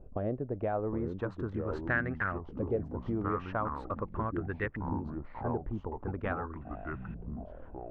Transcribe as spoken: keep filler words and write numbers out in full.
I entered the galleries just as you were standing out against the furious shouts of a part of the deputies and the people in the gallery.